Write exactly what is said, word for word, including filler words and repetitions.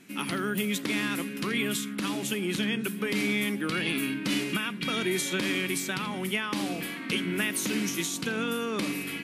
I heard he's got a Prius, cause he's into being green. My buddy said he saw y'all eating that sushi stuff.